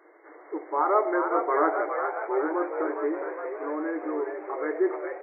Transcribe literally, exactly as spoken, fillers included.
तो बारह में बड़ा कर बहुमत करके उन्होंने जो अवैधिक